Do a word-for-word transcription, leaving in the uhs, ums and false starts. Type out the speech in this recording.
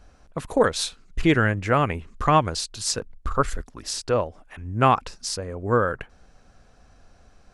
Of course, Peter and Johnny promised to sit perfectly still and not say a word.